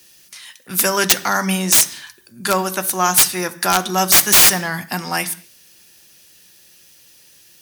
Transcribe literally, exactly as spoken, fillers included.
Village armies go with the philosophy of God loves the sinner and life